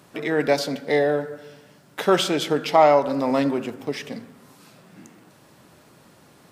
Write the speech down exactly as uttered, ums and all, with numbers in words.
iridescent hair, curses her child in the language of Pushkin.